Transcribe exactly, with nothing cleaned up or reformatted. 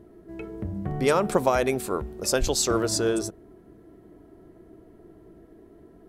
Beyond providing for essential services,